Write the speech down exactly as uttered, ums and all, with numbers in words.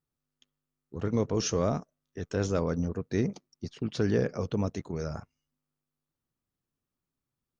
Hurrengo pausoa, eta ez dago hain urruti, itzultzaile automatikoa da.